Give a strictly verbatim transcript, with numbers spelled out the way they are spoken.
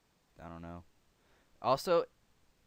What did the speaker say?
I don't know. Also,